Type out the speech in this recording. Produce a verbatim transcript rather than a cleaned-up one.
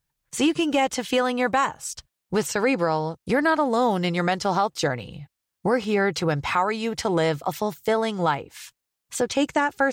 so you can get to feeling your best. With Cerebral, you're not alone in your mental health journey. We're here to empower you to live a fulfilling life. So take that first